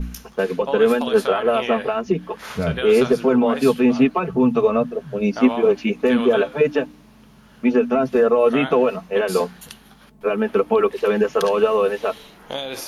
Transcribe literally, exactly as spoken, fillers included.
hasta que posteriormente se traslada a San Francisco. Claro. Ese fue el motivo principal, junto con otros municipios existentes a la fecha. Villa El Trance de Arroyito, bueno, eran los realmente los pueblos que se habían desarrollado en esa